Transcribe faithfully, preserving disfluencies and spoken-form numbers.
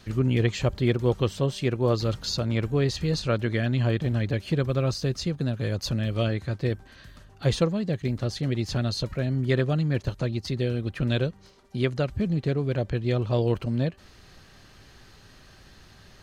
երկու երեքշաբթի երկու օգոստոս երկու հազար քսաներկու S B S ռադիոգյանի հայրեն հայտակիրը պատրաստեց եւ կներկայացնեւ հայկատեպ այսօրվա հայտակրի ընթացքի մեդիցինասպրեմ Երևանի մեր թղթագիտի տեղեկությունները եւ դարբեր նյութերով վերաբերյալ հաղորդումներ